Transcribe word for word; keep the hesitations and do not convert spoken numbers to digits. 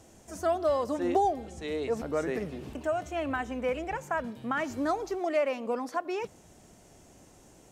Estrondoso, um boom. Sei, eu... Agora sei. entendi. Então eu tinha a imagem dele engraçada, mas não de mulherengo, eu não sabia.